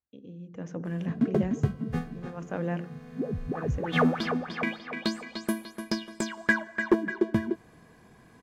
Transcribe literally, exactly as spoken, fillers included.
y te vas a poner las pilas y me vas a hablar para hacer el trabajo.